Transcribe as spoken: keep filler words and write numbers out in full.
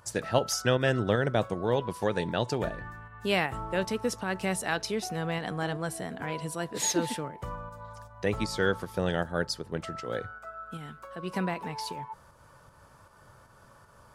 that helps snowmen learn about the world before they melt away. Yeah, go take this podcast out to your snowman and let him listen. All right, his life is so short. Thank you, sir, for filling our hearts with winter joy. Yeah, hope you come back next year.